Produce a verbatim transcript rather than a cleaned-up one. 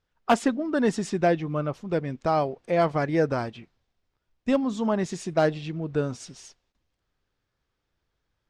A segunda necessidade humana fundamental é a variedade. Temos uma necessidade de mudanças.